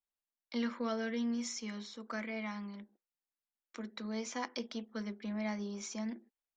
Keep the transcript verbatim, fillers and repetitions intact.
El jugador inició su carrera en el Portuguesa, equipo de Primera División.